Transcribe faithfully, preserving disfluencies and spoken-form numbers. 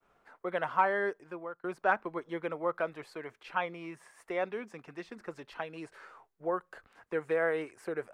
We're going to hire the workers back, but we're, you're going to work under sort of Chinese standards and conditions because the Chinese work, they're very sort of